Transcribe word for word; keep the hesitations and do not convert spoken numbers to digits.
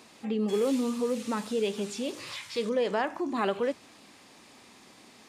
ডিমগুলো নুন হলুদ মাখিয়ে রেখেছি সেগুলো এবার খুব ভালো করে